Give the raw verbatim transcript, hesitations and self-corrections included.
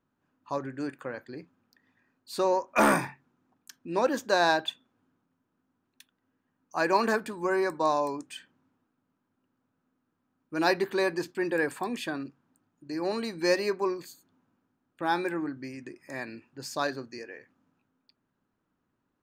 how to do it correctly. So notice that I don't have to worry about, when I declare this printf function, the only variable parameter will be the n, the size of the array.